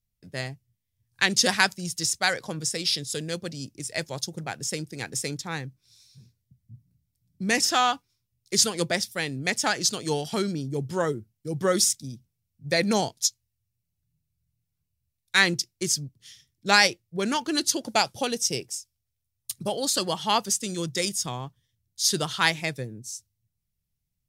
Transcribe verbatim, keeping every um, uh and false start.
there. And to have these disparate conversations so nobody is ever talking about the same thing at the same time. Meta is not your best friend. Meta is not your homie, your bro, your broski. They're not. And it's like, we're not going to talk about politics, but also we're harvesting your data to the high heavens.